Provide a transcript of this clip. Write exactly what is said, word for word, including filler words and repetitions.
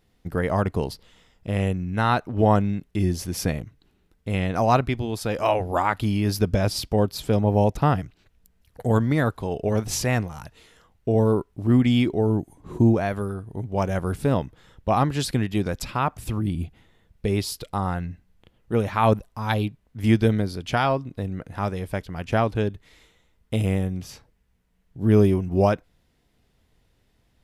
great articles, and not one is the same. And a lot of people will say, oh, Rocky is the best sports film of all time, or Miracle, or The Sandlot, or Rudy, or whoever, or whatever film. But I'm just going to do the top three based on really how I viewed them as a child and how they affected my childhood, and really what